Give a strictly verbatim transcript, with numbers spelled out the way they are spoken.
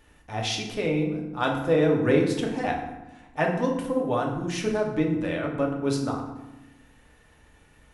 As she came, Anthea raised her head and looked for one who should have been there but was not.